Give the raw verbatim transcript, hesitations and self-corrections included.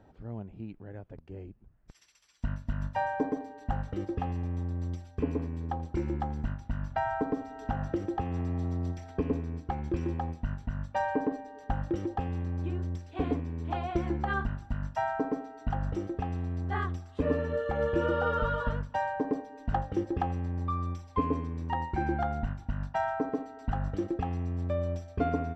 Throwing heat right out the gate. You can handle the truth.